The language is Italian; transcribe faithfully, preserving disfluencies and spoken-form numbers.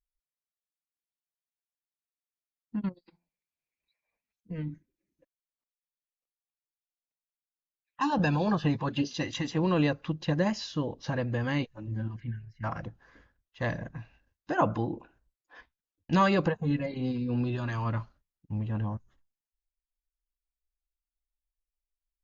Mm, mm. Ah, vabbè, ma uno se li può gestire, cioè se uno li ha tutti adesso sarebbe meglio a livello finanziario. Cioè, però boh. No, io preferirei un milione ora. Un milione ora.